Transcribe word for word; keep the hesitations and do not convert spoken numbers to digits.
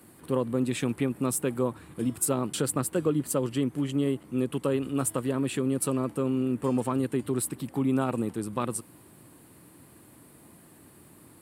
która odbędzie się piętnastego lipca, szesnastego lipca, już dzień później. Tutaj nastawiamy się nieco na to promowanie tej turystyki kulinarnej. To jest bardzo